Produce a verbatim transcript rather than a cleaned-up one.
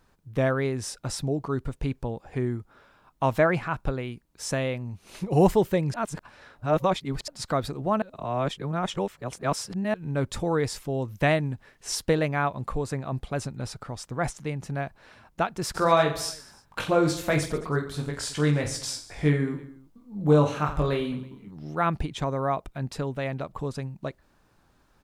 there is a small group of people who are very happily saying awful things. Describes it the one notorious for then spilling out and causing unpleasantness across the rest of the internet. That describes closed Facebook groups of extremists who will happily ramp each other up until they end up causing like